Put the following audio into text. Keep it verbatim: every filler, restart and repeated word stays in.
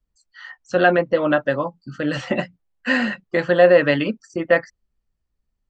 Solamente una pegó, que fue la de, que fue la de Belip. Sí, te,